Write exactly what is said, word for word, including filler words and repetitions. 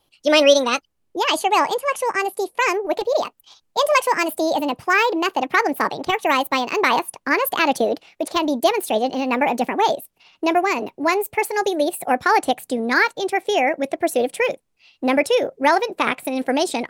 Do you mind reading that? Yeah, I sure will. Intellectual honesty from Wikipedia. Intellectual honesty is an applied method of problem solving characterized by an unbiased, honest attitude which can be demonstrated in a number of different ways. Number one, one's personal beliefs or politics do not interfere with the pursuit of truth. Number two, relevant facts and information